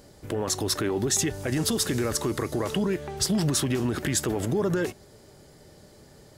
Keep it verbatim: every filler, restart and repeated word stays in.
По Московской области, Одинцовской городской прокуратуры, службы судебных приставов города